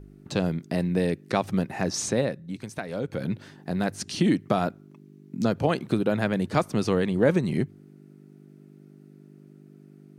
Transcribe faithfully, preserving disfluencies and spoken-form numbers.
term and the government has said you can stay open, and that's cute, but no point because we don't have any customers or any revenue.